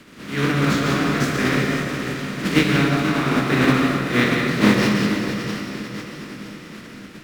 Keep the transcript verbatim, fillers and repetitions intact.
y una persona que esté ligada a la teoría.